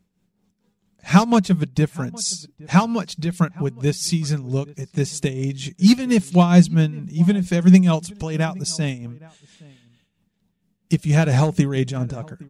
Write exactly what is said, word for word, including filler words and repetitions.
How much of a difference, how much different would this season look at this stage, even if Wiseman, even if everything else played out the same, if you had a healthy Ray John Tucker?